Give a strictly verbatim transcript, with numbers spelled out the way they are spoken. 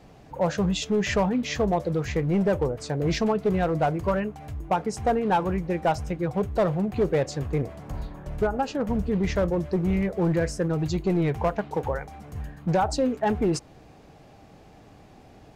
অসহিষ্ণু সহিংস মতাদর্শের নিন্দা করেছেন। এই সময় তিনি আরো দাবি করেন, পাকিস্তানি নাগরিকদের কাছ থেকে হত্যার হুমকিও পেয়েছেন তিনি। প্রাণনাশের হুমকির বিষয় বলতে গিয়ে উইন্ডার্সের নবীজিকে নিয়ে কটাক্ষ করেন। ডাচ এই এমপি